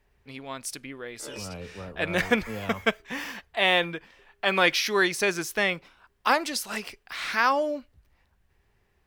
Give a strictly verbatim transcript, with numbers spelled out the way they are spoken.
he wants to be racist. Right, right, and right. then yeah. and and like sure he says his thing. I'm just like, how